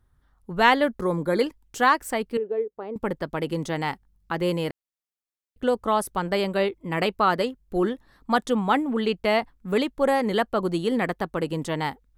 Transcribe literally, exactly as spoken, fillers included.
வேலோட்ரோம்களில் track சைக்கிள்கள் பயன்படுத்தப்படுகின்றன, அதே நேரத்தில் சைக்ளோ-கிராஸ் பந்தயங்கள் நடைபாதை, புல் மற்றும் மண் உள்ளிட்ட வெளிப்புற நிலப்பகுதியில் நடத்தப்படுகின்றன.